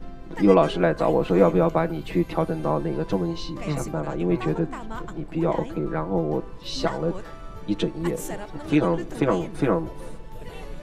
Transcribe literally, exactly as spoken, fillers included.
有老师来找我说要不要把你去调整到那个中文系，想办法，因为觉得你比较 OK。然后我想了一整夜，非常非常非常